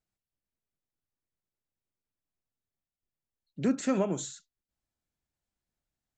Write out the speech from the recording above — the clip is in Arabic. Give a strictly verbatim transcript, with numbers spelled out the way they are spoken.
دود فين راموس؟